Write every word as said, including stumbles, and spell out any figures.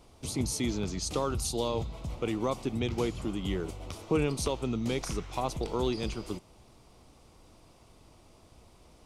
season as he started slow, but erupted midway through the year, putting himself in the mix as a possible early entrant for the